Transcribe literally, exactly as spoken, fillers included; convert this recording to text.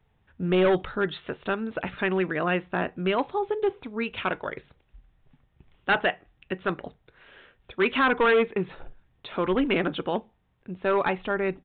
mail purge systems, I finally realized that mail falls into three categories. That's it. It's simple. Three categories is totally manageable. And so I started